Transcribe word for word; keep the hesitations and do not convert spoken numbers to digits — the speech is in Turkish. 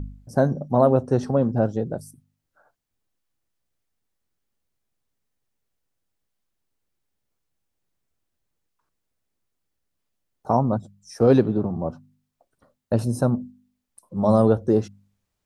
Sen Manavgat'ta yaşamayı mı tercih edersin? Tamam mı? Şöyle bir durum var. Ya şimdi sen Manavgat'ta yaşıyorsun.